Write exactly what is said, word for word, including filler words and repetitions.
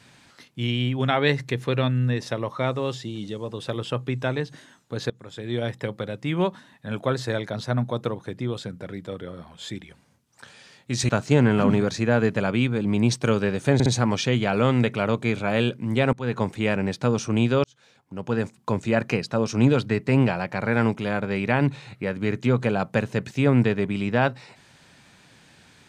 Y una vez que fueron desalojados y llevados a los hospitales, pues se procedió a este operativo en el cual se alcanzaron cuatro objetivos en territorio sirio. Y situación en la Universidad de Tel Aviv, el ministro de Defensa Moshe Yaalon declaró que Israel ya no puede confiar en Estados Unidos, no puede confiar que Estados Unidos detenga la carrera nuclear de Irán y advirtió que la percepción de debilidad